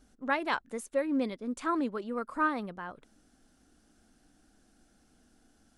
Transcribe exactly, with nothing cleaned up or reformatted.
Right up this very minute and tell me what you are crying about.